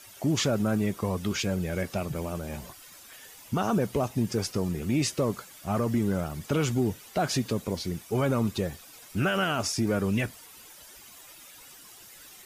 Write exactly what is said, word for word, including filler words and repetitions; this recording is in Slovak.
kúšať na niekoho duševne retardovaného. Máme platný cestovný lístok a robíme vám tržbu, tak si to prosím uvedomte. Na nás si veru ne...